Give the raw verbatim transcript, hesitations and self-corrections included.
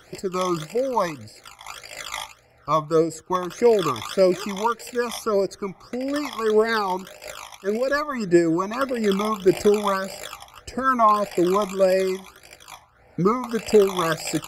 to those voids of those square shoulders. So she works this so it's completely round. And whatever you do, whenever you move the tool rest, turn off the wood lathe, move the tool rest securely.